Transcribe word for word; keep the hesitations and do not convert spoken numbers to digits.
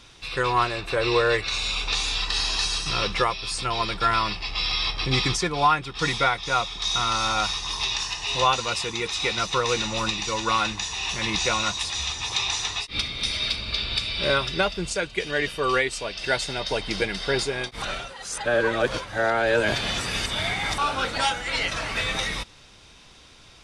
Carolina in February. Not a drop of snow on the ground. And you can see the lines are pretty backed up. Uh, a lot of us idiots getting up early in the morning to go run and eat donuts. Yeah, nothing says getting ready for a race like dressing up like you've been in prison. Standing like a pariah there. Oh my God, idiot!